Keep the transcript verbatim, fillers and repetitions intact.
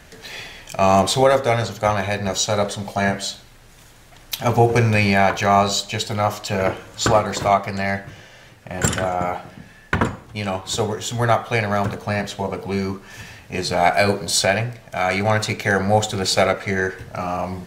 Um, so what I've done is I've gone ahead and I've set up some clamps. I've opened the uh, jaws just enough to slide our stock in there, and uh, you know, so we're, so we're not playing around with the clamps while the glue is uh, out and setting. Uh, you want to take care of most of the setup here. Um,